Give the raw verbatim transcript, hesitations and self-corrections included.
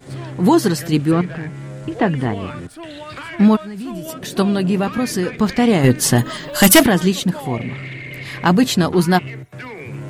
возраст ребенка и так далее. Можно видеть, что многие вопросы повторяются, хотя в различных формах. Обычно, узнав